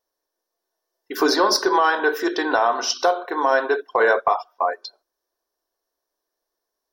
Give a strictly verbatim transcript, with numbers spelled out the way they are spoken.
Die Fusionsgemeinde führt den Namen Stadtgemeinde Peuerbach weiter.